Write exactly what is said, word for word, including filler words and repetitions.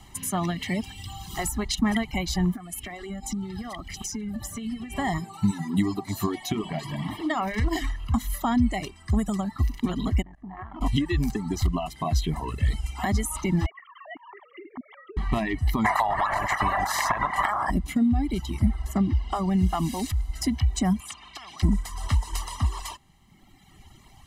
solo trip. I switched my location from Australia to New York to see who was there. Hmm, you were looking for a tour guide then? No, a fun date with a local. Well, look at it now. You didn't think this would last past your holiday? I just didn't. By phone call one hundred seven. I promoted you from Owen Bumble to just Owen.